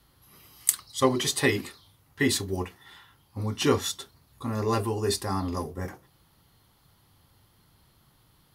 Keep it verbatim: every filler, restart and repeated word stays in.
So we'll just take a piece of wood and we're just going to level this down a little bit.